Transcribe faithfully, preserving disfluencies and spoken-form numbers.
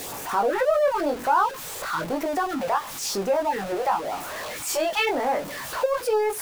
바로 일 번에 보니까 답이 등장합니다. 지게발굴이라고요. 지게는 토지